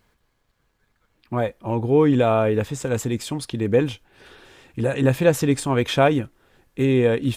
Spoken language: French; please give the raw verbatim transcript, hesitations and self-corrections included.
Ouais, en gros, il a, il a fait ça, la sélection parce qu'il est belge. Il a, il a fait la sélection avec Shai et euh, il